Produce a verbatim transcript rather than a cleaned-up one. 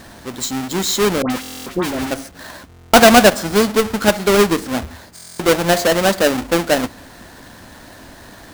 今年にじゅっしゅうねんのことになります。まだまだ続いていく活動ですが、先ほどお話ありましたように、今回の